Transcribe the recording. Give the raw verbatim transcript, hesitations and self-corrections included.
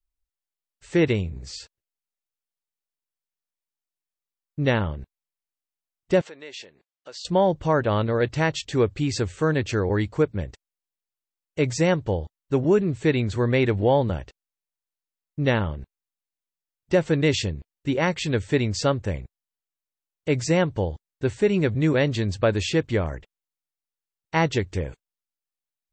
Fittings. Noun. Definition: a small part on or attached to a piece of furniture or equipment. Example: the wooden fittings were made of walnut. Noun. Definition: the action of fitting something. Example: the fitting of new engines by the shipyard. Adjective.